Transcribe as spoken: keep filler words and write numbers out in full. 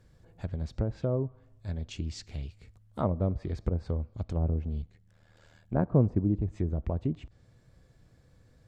Have an espresso and a cheesecake. Áno, dám si espresso a tvárožník. Na konci budete chcieť zaplatiť.